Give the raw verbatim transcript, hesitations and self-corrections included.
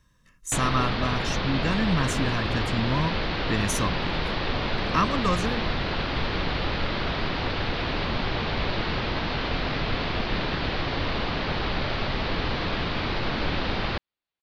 ثمربخش بودن مسیر حرکتی ما به حساب بیاد. اما لازم